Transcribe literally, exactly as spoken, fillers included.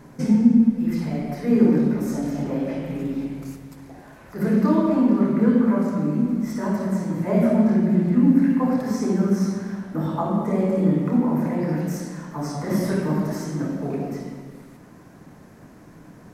heeft hij tweehonderd procent gelijk gekregen. De vertolking door Bill Crosby staat met zijn vijfhonderd miljoen verkochte singles nog altijd in het Book of Records als best verkochte single ooit.